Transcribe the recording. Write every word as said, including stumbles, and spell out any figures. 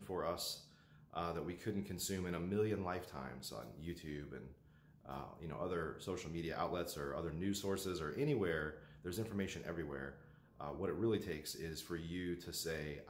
for us uh, that we couldn't consume in a million lifetimes on YouTube and uh, you know, other social media outlets or other news sources or anywhere. There's information everywhere. Uh, what it really takes is for you to say,